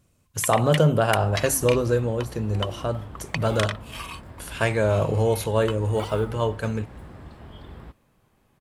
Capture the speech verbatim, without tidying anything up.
بس عامة بح- بحس برضه زي ما قلت إن لو حد بدأ في حاجة وهو صغير وهو حاببها وكمل